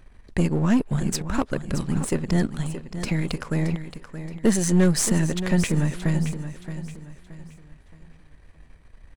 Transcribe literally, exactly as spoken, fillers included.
Big white ones are public buildings, evidently, Terry declared. This is no savage country, my friend.